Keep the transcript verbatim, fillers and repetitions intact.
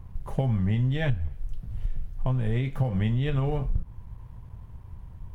Kominje. Han er i Kominje nå.